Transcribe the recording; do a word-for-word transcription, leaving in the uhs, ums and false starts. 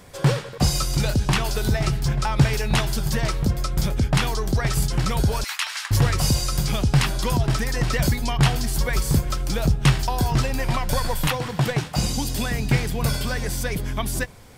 Look, no delay, I made a note today. Know the race, nobody trace. God did it, that be my only space. Look, all in it, my brother throw the bait. Who's playing games, wanna play it safe? I'm saying